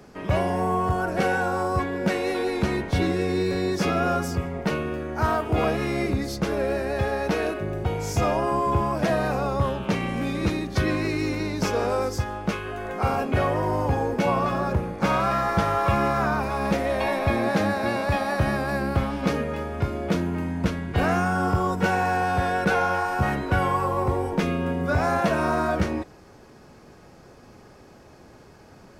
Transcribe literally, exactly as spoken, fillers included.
Lord, help me, Jesus, I've wasted it. So help me, Jesus, I know what I am. Now that I know that I'm